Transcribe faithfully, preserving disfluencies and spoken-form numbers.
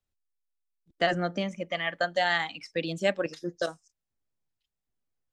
No tienes que tener tanta experiencia porque justo